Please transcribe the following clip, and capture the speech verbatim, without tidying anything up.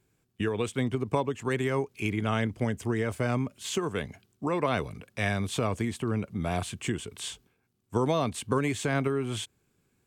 You're listening to the Public's Radio eighty-nine point three F M, serving Rhode Island and southeastern Massachusetts. Vermont's Bernie Sanders